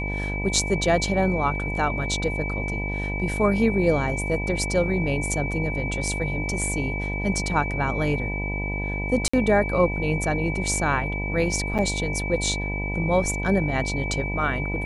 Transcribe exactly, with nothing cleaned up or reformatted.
which the judge had unlocked without much difficulty, before he realized that there still remained something of interest for him to see and to talk about later. The two dark openings on either side raised questions which the most unimaginative mind would